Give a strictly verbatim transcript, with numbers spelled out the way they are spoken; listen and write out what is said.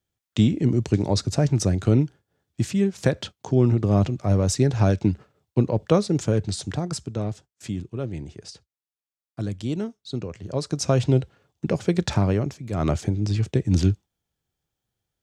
die im Übrigen ausgezeichnet sein können, wie viel Fett, Kohlenhydrat und Eiweiß sie enthalten und ob das im Verhältnis zum Tagesbedarf viel oder wenig ist. Allergene sind deutlich ausgezeichnet und auch Vegetarier und Veganer finden sich auf der Insel.